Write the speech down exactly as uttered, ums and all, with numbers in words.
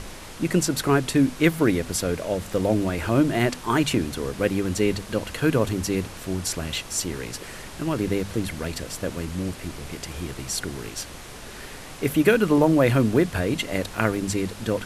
You can subscribe to every episode of The Long Way Home at iTunes or at radionz.co.nz forward slash series. And while you're there, please rate us. That way more people get to hear these stories. If you go to the Long Way Home webpage at r n z dot